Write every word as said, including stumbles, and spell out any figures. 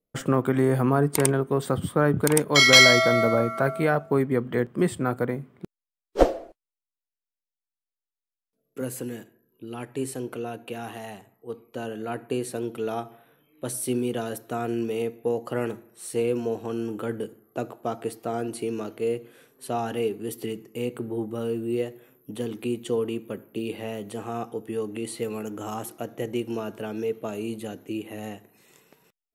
प्रश्नों के लिए हमारे चैनल को सब्सक्राइब करें और बेल आइकन दबाएं ताकि आप कोई भी अपडेट मिस ना करें। प्रश्न, लाठी श्रृंखला क्या है? उत्तर, लाठी श्रृंखला पश्चिमी राजस्थान में पोखरण से मोहनगढ़ तक पाकिस्तान सीमा के सहारे विस्तृत एक भूभागीय जल की चौड़ी पट्टी है जहां उपयोगी सेवण घास अत्यधिक मात्रा में पाई जाती है।